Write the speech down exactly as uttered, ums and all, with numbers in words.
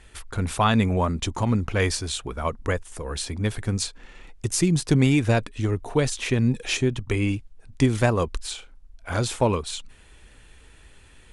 confining one to commonplaces without breadth or significance, it seems to me that your question should be developed as follows.